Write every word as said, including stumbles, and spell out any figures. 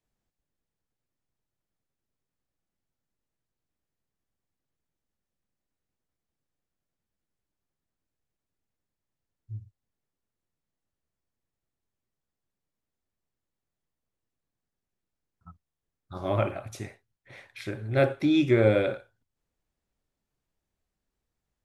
哦，了解。是，那第一个